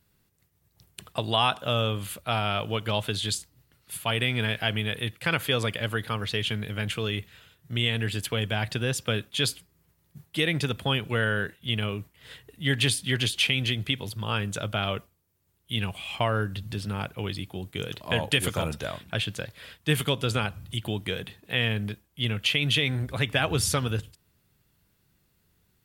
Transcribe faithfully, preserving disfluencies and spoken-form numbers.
a lot of uh, what golf is just fighting. And I, I mean, it, it kind of feels like every conversation eventually meanders its way back to this, but just getting to the point where, you know, you're just, you're just changing people's minds about, you know, hard does not always equal good. Oh, difficult, without a doubt. I should say. Difficult does not equal good. And, you know, changing, like, that was some of the